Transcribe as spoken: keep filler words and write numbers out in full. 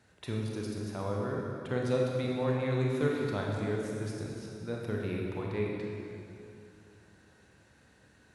Tune's distance, however, turns out to be more nearly thirty times the Earth's distance than thirty-eight point eight.